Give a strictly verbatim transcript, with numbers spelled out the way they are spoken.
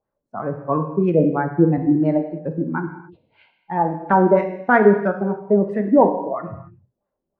olisiko ollut viiden vai kymmenen mielenkiintoisimman taide, taideteoksen joukkoon.